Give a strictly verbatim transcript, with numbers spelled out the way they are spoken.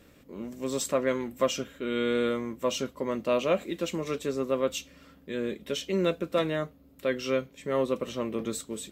pozostawiam w waszych, w waszych komentarzach i też możecie zadawać też inne pytania, także śmiało zapraszam do dyskusji.